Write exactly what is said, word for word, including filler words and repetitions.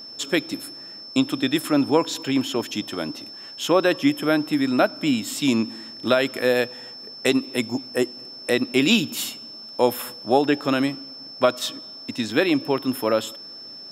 perspective into the different work streams of G twenty, so that G twenty will not be seen like a, an, a, an elite of world economy, but it is very important for us